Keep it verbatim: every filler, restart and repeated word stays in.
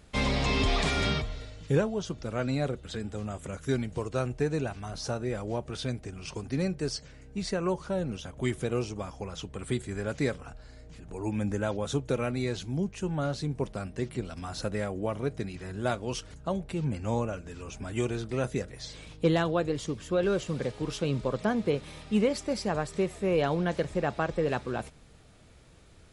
El agua subterránea representa una fracción importante de la masa de agua presente en los continentes y se aloja en los acuíferos bajo la superficie de la Tierra. El volumen del agua subterránea es mucho más importante que la masa de agua retenida en lagos, aunque menor al de los mayores glaciares. El agua del subsuelo es un recurso importante y de este se abastece a una tercera parte de la población